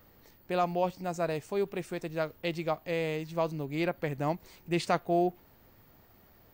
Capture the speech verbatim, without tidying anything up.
pela morte de Nazaré foi o prefeito Edivaldo Nogueira, perdão, que destacou